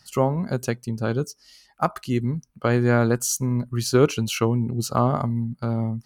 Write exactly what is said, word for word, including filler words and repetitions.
Strong äh, Tag Team Titles abgeben bei der letzten Resurgence Show in den U S A am äh,